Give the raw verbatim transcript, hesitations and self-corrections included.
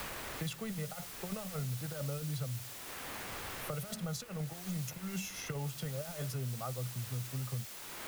det er sgu egentlig ret underholdende, det der med ligesom... For det første, man ser nogle gode sådan, trylleshows, ting, og jeg har altid meget godt kunne sådan noget tryllekunst.